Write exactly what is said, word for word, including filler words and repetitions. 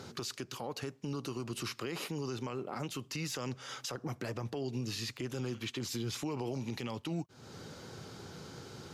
das getraut hätten, nur darüber zu sprechen oder es mal anzuteasern, sagt man, bleib am Boden, das ist, geht ja nicht, wie stellst du dir das vor, warum denn genau du?